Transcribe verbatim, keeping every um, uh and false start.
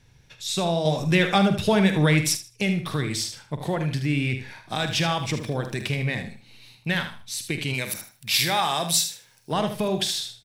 saw their unemployment rates increase, according to the uh, jobs report that came in. Now, speaking of jobs, a lot of folks